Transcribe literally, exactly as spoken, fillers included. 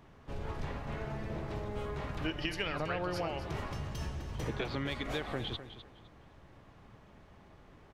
He's gonna. I don't know where he went. It doesn't make a difference. Just